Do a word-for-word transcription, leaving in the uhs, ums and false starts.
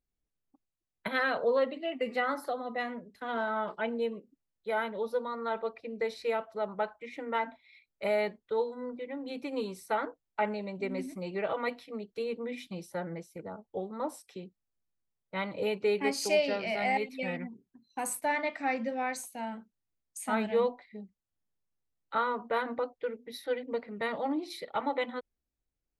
Ha, olabilir de Cansu, ama ben ta annem, yani o zamanlar bakayım da şey yaptılar. Bak düşün, ben e, doğum günüm yedi Nisan annemin Hı hı. demesine göre, ama kimlikte yirmi üç Nisan mesela. Olmaz ki. Yani Ha E-Devlet'te şey e, olacağını eğer zannetmiyorum. yani hastane kaydı varsa Ay sanırım. yok. Aa, ben bak dur bir sorayım bakayım. Ben onu hiç, ama ben